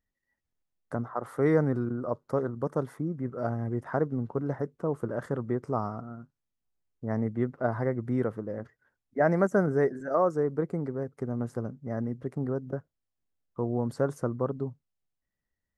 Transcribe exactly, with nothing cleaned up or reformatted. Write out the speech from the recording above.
كان حرفيا الابطال البطل فيه بيبقى بيتحارب من كل حتة، وفي الاخر بيطلع يعني بيبقى حاجة كبيرة في الاخر. يعني مثلا زي زي اه زي بريكنج باد كده مثلا. يعني بريكنج باد ده هو مسلسل برضو،